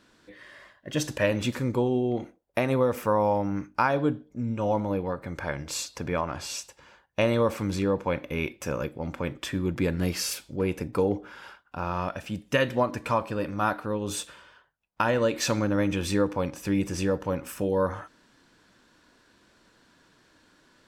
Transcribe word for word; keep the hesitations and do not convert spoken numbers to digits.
It just depends. You can go anywhere from, I would normally work in pounds, to be honest. Anywhere from zero point eight to like one point two would be a nice way to go. Uh, if you did want to calculate macros, I like somewhere in the range of zero point three to zero point four.